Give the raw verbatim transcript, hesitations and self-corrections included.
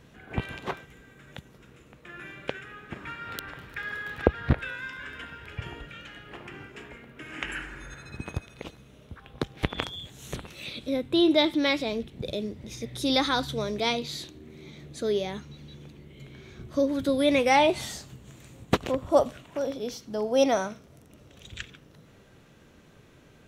It's a team deathmatch and, and it's a killer house one, guys. So yeah, who's the winner, guys? Who, who, who is the winner?